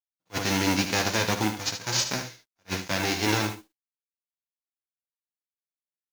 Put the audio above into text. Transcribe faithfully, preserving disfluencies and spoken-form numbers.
Wedyn mynd i gerdded o gwmpas y castell ar ei ben ei hunan.